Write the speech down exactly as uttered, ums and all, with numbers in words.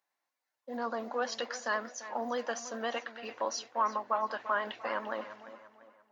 In a linguistic sense, only the Semitic peoples form a well-defined family.